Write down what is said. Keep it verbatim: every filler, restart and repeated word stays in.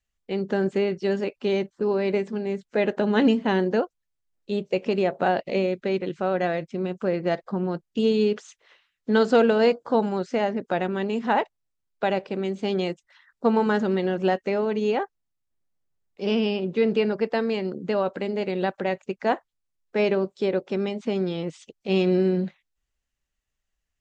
Entonces, yo sé que tú eres un experto manejando y te quería pa- eh, pedir el favor a ver si me puedes dar como tips, no solo de cómo se hace para manejar, para que me enseñes como más o menos la teoría. Eh, yo entiendo que también debo aprender en la práctica, pero quiero que me enseñes en,